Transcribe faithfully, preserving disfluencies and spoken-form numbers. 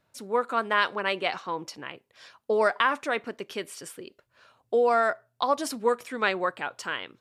work on that when I get home tonight, or after I put the kids to sleep, or I'll just work through my workout time.